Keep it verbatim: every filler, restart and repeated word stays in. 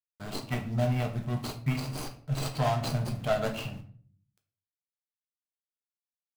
give many of the group's pieces a strong sense of direction.